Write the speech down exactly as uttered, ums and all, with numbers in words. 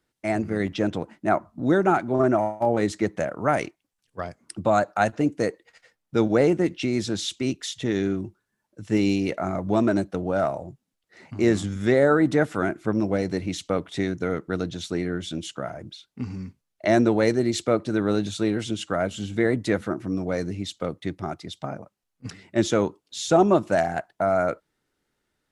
and very gentle. Now, we're not going to always get that right. Right. But I think that the way that Jesus speaks to the uh, woman at the well mm-hmm. is very different from the way that he spoke to the religious leaders and scribes. Mm-hmm. And the way that he spoke to the religious leaders and scribes was very different from the way that he spoke to Pontius Pilate. Mm-hmm. And so some of that, uh,